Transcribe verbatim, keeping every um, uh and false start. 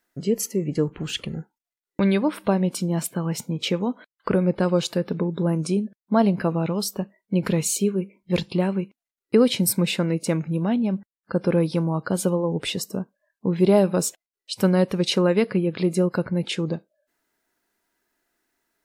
В детстве видел Пушкина. У него в памяти не осталось ничего, кроме того, что это был блондин, маленького роста, некрасивый, вертлявый и очень смущенный тем вниманием, которое ему оказывало общество. Уверяю вас, что на этого человека я глядел как на чудо.